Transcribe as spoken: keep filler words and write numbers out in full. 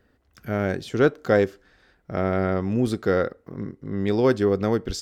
Сюжет кайф, музыка, мелодия у одного персонажа